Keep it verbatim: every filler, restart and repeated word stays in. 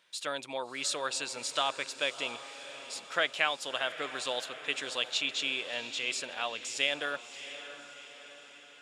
Stearns more resources and stop expecting Craig Counsell to have good results with pitchers like Chichi and Jason Alexander.